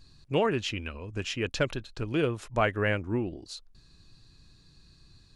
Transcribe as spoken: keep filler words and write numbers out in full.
Nor did she know that she attempted to live by grand rules.